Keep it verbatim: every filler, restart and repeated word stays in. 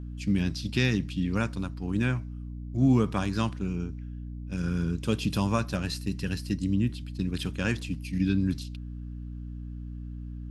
tu mets un ticket et puis voilà, t'en as pour une heure. Ou euh, par exemple, euh, euh, toi tu t'en vas, t'es resté, t'es resté dix minutes et puis t'as une voiture qui arrive, tu, tu lui donnes le ticket.